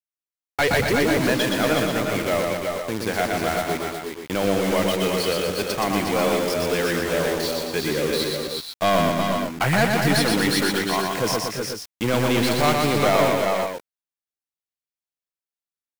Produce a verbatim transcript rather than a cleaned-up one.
I, I do want to mention, now that I'm thinking about things that happened last week, you know, when we watched those, uh, the Tommy Wells and Larry Wells videos, um, I had to do some research on it, because, you know, when he was talking about